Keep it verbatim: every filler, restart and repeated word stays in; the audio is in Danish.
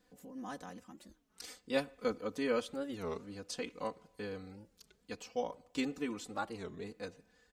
og få en meget dejlig fremtid. Ja, og, og det er også noget, vi har, vi har talt om. Øhm, jeg tror, gendrivelsen var det her med, at